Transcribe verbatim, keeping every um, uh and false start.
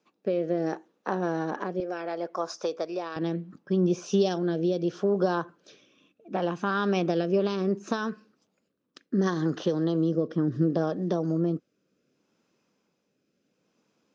Per a arrivare alle coste italiane, quindi sia una via di fuga dalla fame e dalla violenza, ma anche un nemico che un da da un momen